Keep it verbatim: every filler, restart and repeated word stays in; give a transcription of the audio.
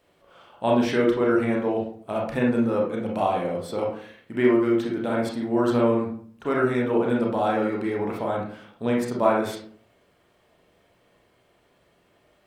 on the show Twitter handle uh, pinned in the in the bio. So you'll be able to go to the Dynasty Warzone Twitter handle, and in the bio you'll be able to find links to buy this